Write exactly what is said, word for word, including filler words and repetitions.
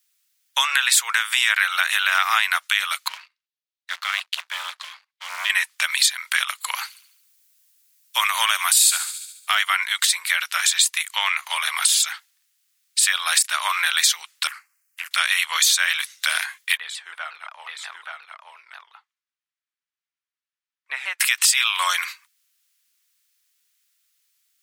Onnellisuuden vierellä elää aina pelko, ja kaikki pelko on menettämisen pelkoa. On olemassa, aivan yksinkertaisesti on olemassa, sellaista onnellisuutta, jota ei voi säilyttää edes hyvällä onnella. Ne hetket silloin,